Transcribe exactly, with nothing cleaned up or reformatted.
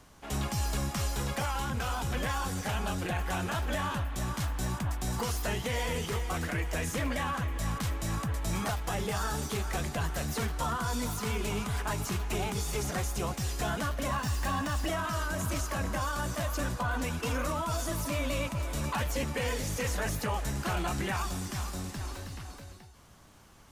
Конопля, конопля, конопля, густо ею покрыта земля. На полянке когда-то тюльпаны цвели, а теперь здесь растет конопля, конопля. Здесь когда-то тюльпаны и розы цвели, а теперь здесь растет конопля.